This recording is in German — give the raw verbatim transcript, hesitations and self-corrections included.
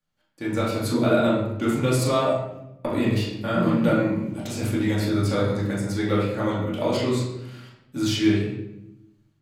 Den sag ich dazu, alle anderen dürfen das zwar, aber ihr nicht. Ne? Und dann hat das ja für die ganz viele soziale Konsequenzen. Deswegen glaube ich, kann man mit Ausschluss, ist es schwierig.